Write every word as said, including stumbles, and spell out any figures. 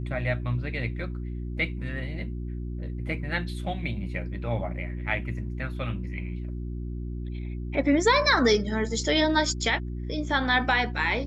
ritüel yapmamıza gerek yok. Tekneden, tekneden son mu ineceğiz? Bir de o var yani. Herkes indikten sonra mı biz ineceğiz? Hepimiz aynı anda iniyoruz işte. O yanaşacak. İnsanlar bay bay.